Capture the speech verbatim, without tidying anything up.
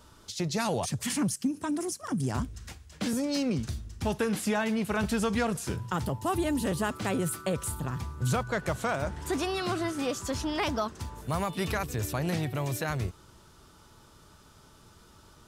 się działa. Przepraszam, z kim pan rozmawia? Z nimi. Potencjalni franczyzobiorcy. A to powiem, że Żabka jest ekstra. W Żabka Cafe codziennie możesz zjeść coś innego. Mam aplikację z fajnymi promocjami.